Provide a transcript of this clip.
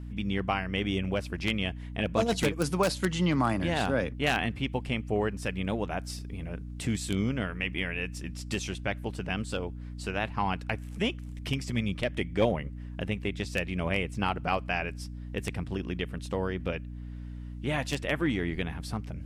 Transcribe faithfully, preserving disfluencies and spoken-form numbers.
be nearby or maybe in West Virginia, and a bunch. Oh, that's of right. It was the West Virginia miners, yeah, right? Yeah, and people came forward and said, you know, well, that's you know too soon, or maybe or it's it's disrespectful to them. So so that haunt, I think Kings Dominion kept it going. I think they just said, you know, hey, it's not about that. It's it's a completely different story. But yeah, just every year you're going to have something.